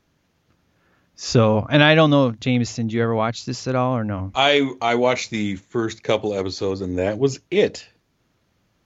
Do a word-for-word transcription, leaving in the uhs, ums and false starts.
So, and I don't know, Jameson, did you ever watch this at all or no? I, I watched the first couple episodes and that was it.